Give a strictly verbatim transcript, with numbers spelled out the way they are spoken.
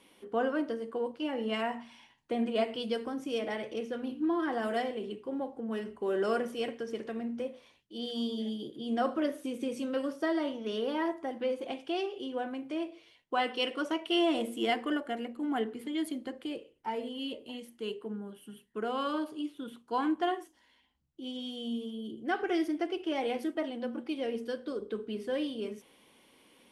polvo, entonces como que había, tendría que yo considerar eso mismo a la hora de elegir como, como el color, ¿cierto? Ciertamente. Y, y no, pero sí, sí, sí me gusta la idea, tal vez, es que igualmente cualquier cosa que decida colocarle como al piso, yo siento que hay este como sus pros y sus contras. Y no, pero yo siento que quedaría súper lindo porque yo he visto tu, tu piso y es